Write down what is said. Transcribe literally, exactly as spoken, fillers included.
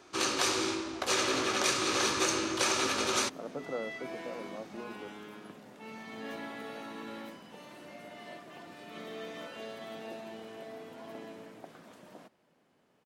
على فكرة سكة تعمل معاه فلوس بس.